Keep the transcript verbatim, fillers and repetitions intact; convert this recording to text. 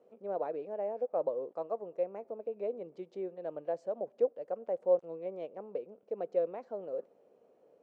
Nhưng mà bãi biển ở đây rất là bự, còn có vườn cây mát với mấy cái ghế nhìn chill chill, nên là mình ra sớm một chút để cắm tai phone ngồi nghe nhạc ngắm biển khi mà trời mát hơn nữa.